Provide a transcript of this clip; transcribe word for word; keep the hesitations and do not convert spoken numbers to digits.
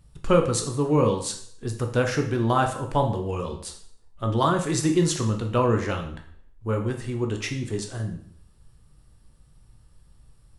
The purpose of the worlds is that there should be life upon the worlds, and life is the instrument of Dorozhand, wherewith he would achieve his end.